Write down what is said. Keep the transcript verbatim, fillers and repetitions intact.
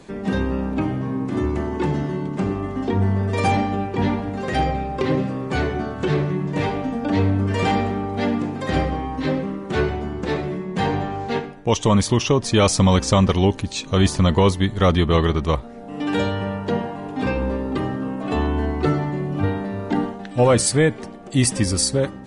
Poštovani slušalci, ja sam Aleksandar Lukić, a vi ste na Gozbi Radio Beograda dva. Ovaj svet, isti za sve,